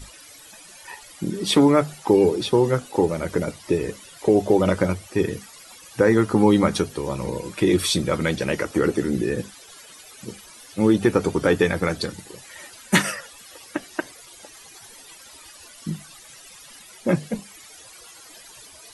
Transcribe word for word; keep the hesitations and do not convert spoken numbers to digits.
小学校、小学校がなくなって、高校がなくなって、大学も今ちょっとあの、経営不振で危ないんじゃないかって言われてるんで、置いてたとこ大体なくなっちゃうんで。